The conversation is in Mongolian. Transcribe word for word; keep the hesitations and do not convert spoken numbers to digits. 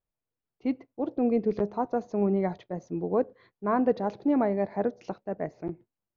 Тэд үр дүнгийн төлөө тооцоолсон үнийг авч байсан бөгөөд наандаж албаны маягаар хариуцлагатай байсан.